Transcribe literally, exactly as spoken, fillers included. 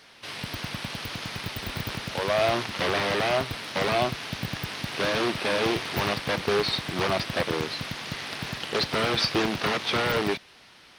Hola, hola, hola, hola. ¿Qué hay? ¿Qué hay? Buenas tardes, buenas tardes. Esto es ciento ocho.